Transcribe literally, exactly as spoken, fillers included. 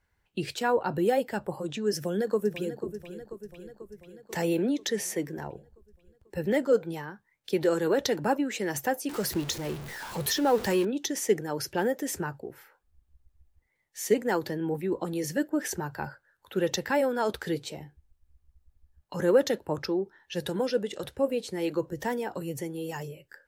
i chciał, aby jajka pochodziły z wolnego wybiegu. Tajemniczy sygnał. Pewnego dnia, kiedy Orzełeczek bawił się na stacji kosmicznej, otrzymał tajemniczy sygnał z planety smaków. Sygnał ten mówił o niezwykłych smakach, które czekają na odkrycie. Orzełeczek poczuł, że to może być odpowiedź na jego pytania o jedzenie jajek.